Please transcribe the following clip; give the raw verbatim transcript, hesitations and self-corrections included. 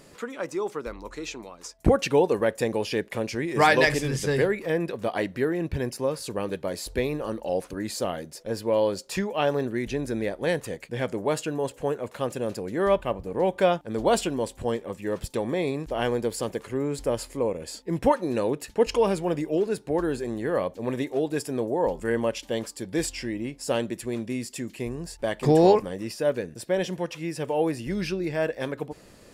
Pretty ideal for them location-wise. Portugal, the rectangle-shaped country, is right located next to the at the very end of the Iberian Peninsula, surrounded by Spain on all three sides, as well as two island regions in the Atlantic. They have the westernmost point of continental Europe, Cabo de Roca, and the westernmost point of Europe's domain, the island of Santa Cruz das Flores. Important note, Portugal has one of the oldest borders in Europe and one of the oldest in the world, very much thanks to this treaty signed between these two kings back in cool. twelve ninety-seven. The Spanish and Portuguese have always usually had amicable...